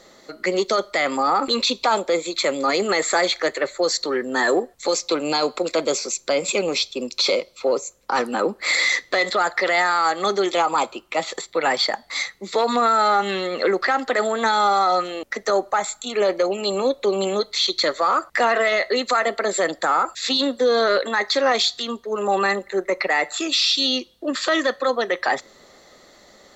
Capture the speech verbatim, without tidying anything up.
gândit o temă incitantă, zicem noi, mesaj către fostul meu, fostul meu, puncte de suspensie, nu știm ce fost al meu, pentru a crea nodul dramatic, ca să spun așa. Vom uh, lucra împreună câte o pastilă de un minut, un minut și ceva, care îi va reprezenta, fiind uh, în același timp un moment de creație și un fel de probă de casă.